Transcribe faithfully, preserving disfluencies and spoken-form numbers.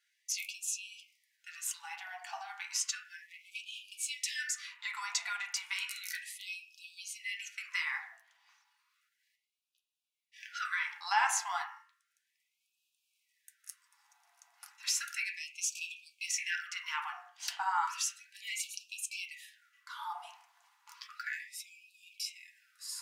So you can see that it's lighter in color, but you still want it heavy. And sometimes you're going to go to debate and you're going to find there isn't anything there. Alright, last one. There's something about this kind of, you see that one didn't have one. Um, There's something about this, it's kind of calming. Okay, so you need to